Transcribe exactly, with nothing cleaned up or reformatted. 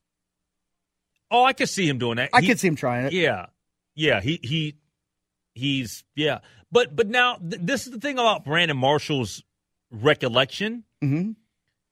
Oh, I could see him doing that. I he, could see him trying it. Yeah. Yeah, he he he's yeah. But but now th- this is the thing about Brandon Marshall's recollection. Mm-hmm.